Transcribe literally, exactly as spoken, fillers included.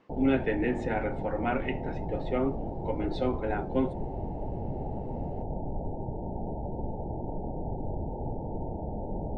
Una tendencia a reformar esta situación comenzó con la construcción